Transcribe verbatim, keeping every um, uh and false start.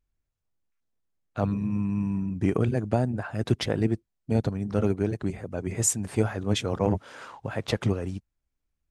أم بيقول لك بقى ان حياته اتشقلبت مية وتمانين درجة. بيقول لك بيحب بقى، بيحس ان في واحد ماشي وراه، واحد شكله غريب.